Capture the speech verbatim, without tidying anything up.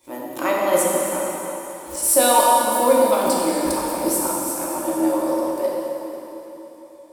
And I'm Liz in the front. So before we move on to your top five songs, I want to know a little